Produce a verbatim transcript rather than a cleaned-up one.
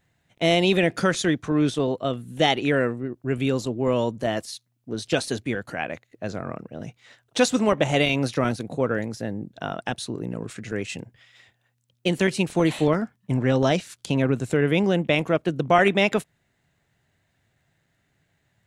And even a cursory perusal of that era re- reveals a world that was just as bureaucratic as our own, really. Just with more beheadings, drawings, and quarterings, and uh, absolutely no refrigeration. In thirteen forty-four, in real life, King Edward the Third of England bankrupted the Barty Bank of